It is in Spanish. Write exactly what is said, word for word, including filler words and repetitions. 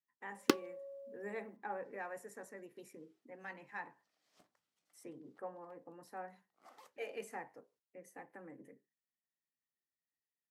Así es. Entonces, a ve a veces se hace difícil de manejar. Sí, como como sabes. E exacto, exactamente.